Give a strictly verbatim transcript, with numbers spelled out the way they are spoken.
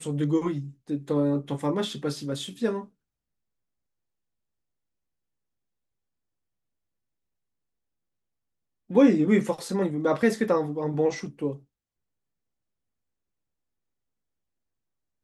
sur deux gorilles. Ton, ton format, je sais pas s'il va suffire, hein. Oui, oui, forcément. Il veut... Mais après, est-ce que tu as un, un bon shoot, toi?